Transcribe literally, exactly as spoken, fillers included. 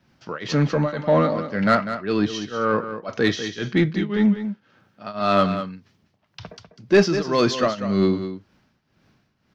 desperation from my opponent. Like they're not really sure what they should be doing. Um, this is a really strong move.